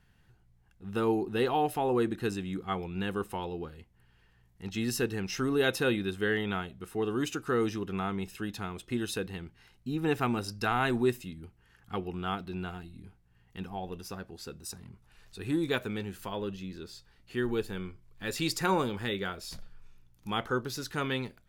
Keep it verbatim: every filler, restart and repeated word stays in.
Though they all fall away because of you, I will never fall away. And Jesus said to him, truly I tell you, this very night, before the rooster crows, you will deny me three times. Peter said to him, even if I must die with you, I will not deny you. And all the disciples said the same. So here you got the men who followed Jesus here with him as he's telling them, hey guys, my purpose is coming.